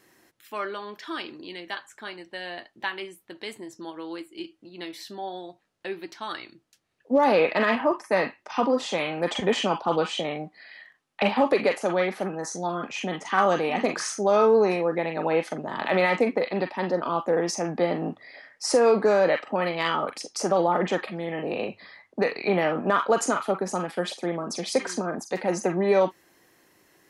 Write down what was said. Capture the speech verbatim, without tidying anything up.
for a long time. You know, that's kind of the, that is the business model, is it, you know, small over time. Right. And I hope that publishing, the traditional publishing, I hope it gets away from this launch mentality. I think slowly we're getting away from that. I mean, I think that independent authors have been so good at pointing out to the larger community that, you know, not let's not focus on the first three months or six months, because the real